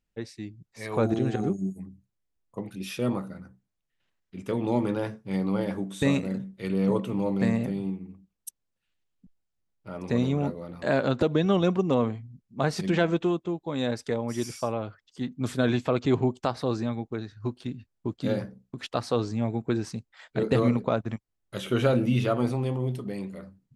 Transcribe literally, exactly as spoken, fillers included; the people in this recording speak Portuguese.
Esse, esse É quadrinho, já viu? o. Como que ele chama, cara? Ele tem um nome, né? É, não é Hulk só, Tem, né? Ele é outro nome, ele tem, tem. Ah, não vou tem lembrar um. agora. é, eu também não lembro o nome. Mas se tu já Ele... viu, tu, tu conhece, que é onde ele fala que no final ele fala que o Hulk tá sozinho, alguma coisa assim. Hulk, Hulk, É, Hulk está sozinho, alguma coisa assim. Aí eu, termina o eu quadrinho. acho que eu já li já, mas não lembro muito bem, cara.